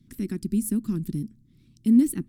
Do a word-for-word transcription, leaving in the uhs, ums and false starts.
They got to be so confident. In this episode,